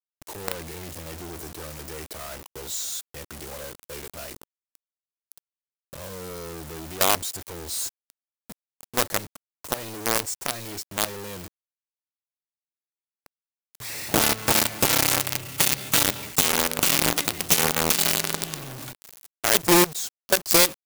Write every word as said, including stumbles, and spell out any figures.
record anything I do with it during the daytime, because I can't be doing it late at night. Oh, the, the obstacles. Look, I'm playing the world's tiniest violin. Alright, dudes, that's it.